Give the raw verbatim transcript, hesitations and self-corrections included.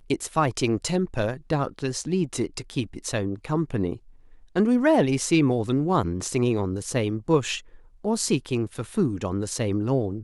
Its fighting temper doubtless leads it to keep its own company, and we rarely see more than one singing on the same bush or seeking for food on the same lawn.